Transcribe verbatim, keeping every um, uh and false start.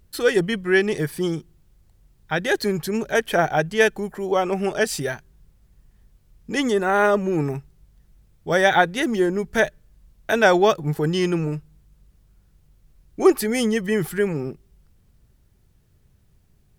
so yɛ bibire ne efi. Adeɛ tuntum atwa adeɛ kurukuruwa no ho ahyia. Ne nyinaa mu no, wɔyɛ adeɛ mmienu pɛ ɛna ɛwɔ mfonin no mu. Wontumi nyi bi mfiri mu.